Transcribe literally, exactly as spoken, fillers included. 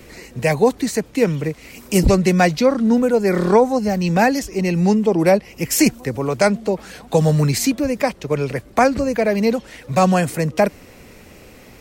de agosto y septiembre es donde mayor número de robos de animales en el mundo rural existe. Por lo tanto, como municipio de Castro, con el respaldo de Carabineros, vamos a enfrentar